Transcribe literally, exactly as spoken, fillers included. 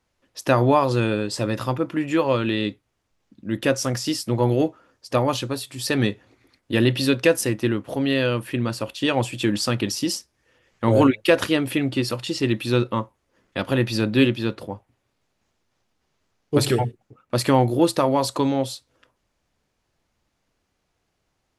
Star Wars, euh, ça va être un peu plus dur, euh, les... le quatre, cinq, six. Donc en gros, Star Wars, je sais pas si tu sais, mais il y a l'épisode quatre, ça a été le premier euh, film à sortir. Ensuite, il y a eu le cinq et le six. Et en gros, le Ouais. quatrième film qui est sorti, c'est l'épisode un. Et après, l'épisode deux et l'épisode trois. Parce Ok. que, parce qu'en gros, Star Wars commence